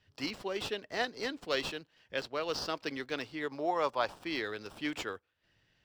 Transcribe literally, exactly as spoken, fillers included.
deflation and inflation, as well as something you're going to hear more of, I fear, in the future.